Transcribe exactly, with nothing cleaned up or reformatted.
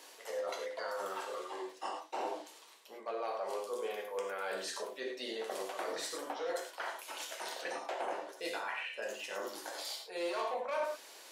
che è l'americana, imballata molto bene con gli scoppiettini per non farla distruggere, e basta, diciamo. E ho comprato